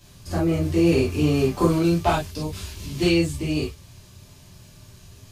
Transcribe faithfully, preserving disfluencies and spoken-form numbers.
Justamente eh, con un impacto desde